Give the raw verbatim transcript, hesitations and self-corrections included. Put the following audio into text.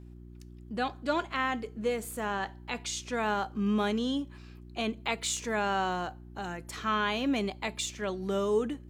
don't don't add this uh, extra money and extra uh, time and extra load